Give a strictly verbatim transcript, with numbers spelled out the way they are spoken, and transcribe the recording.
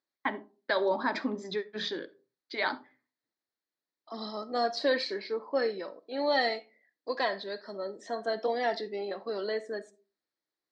的文化冲击就是这样。哦，那确实是会有，因为我感觉可能像在东亚这边也会有类似的